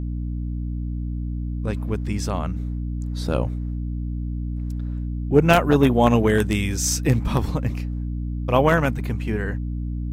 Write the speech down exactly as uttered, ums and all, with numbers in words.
like with these on. So would not really want to wear these in public, but I'll wear them at the computer.